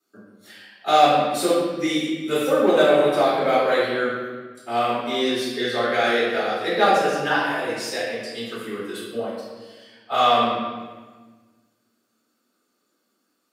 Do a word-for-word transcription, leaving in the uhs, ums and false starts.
Um, so the the third one that I want to talk about right here um, is is our guy Ed Dodds. Ed Dodds has not had a second interview at this point. Um,